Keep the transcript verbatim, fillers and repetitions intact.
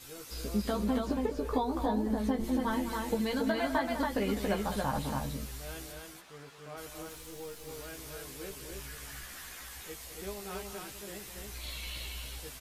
Então faz isso conta, né? sete mais, por menos da metade do preço da passagem.